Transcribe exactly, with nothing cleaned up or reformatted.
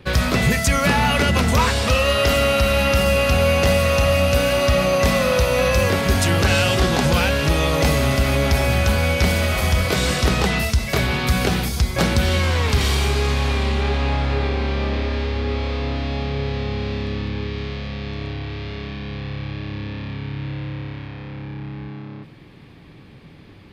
Picture out of a clock book. Picture out of a clock